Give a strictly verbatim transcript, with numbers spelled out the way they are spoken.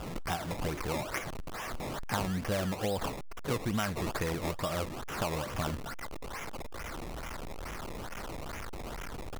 uh, the pay to watch. And, um, or still if he manages to, I've got a follow-up plan.